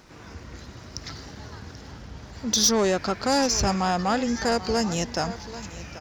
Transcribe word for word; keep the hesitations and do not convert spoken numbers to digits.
джой а какая самая маленькая планета